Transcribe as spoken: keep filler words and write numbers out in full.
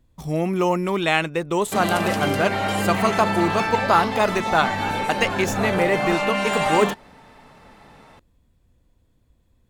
home loan ਨੂੰ ਲੈਣ ਦੇ ਦੋ ਸਾਲਾਂ ਦੇ ਅੰਦਰ ਸਫ਼ਲਤਾਪੂਰਵਕ ਭੁਗਤਾਨ ਕਰ ਦਿੱਤਾ ਅਤੇ ਇਸ ਨੇ ਮੇਰੇ ਦਿਲ ਤੋਂ ਇੱਕ ਬੋਝ